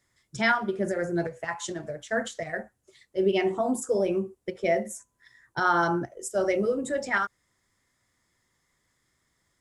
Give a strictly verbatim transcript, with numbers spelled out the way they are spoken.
town because there was another faction of their church there. They began homeschooling the kids. Um, so they moved into a town